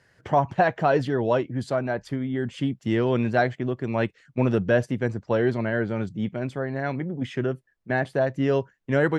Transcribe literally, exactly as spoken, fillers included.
prop back Kaiser White, who signed that two-year cheap deal and is actually looking like one of the best defensive players on Arizona's defense right now. Maybe we should have matched that deal. You know, everybody